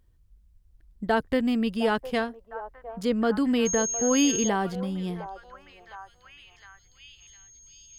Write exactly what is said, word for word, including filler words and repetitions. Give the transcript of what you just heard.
Doctor ने मिगी आखेआ जे मधुमेह दा कोई इलाज नेईं ऐ।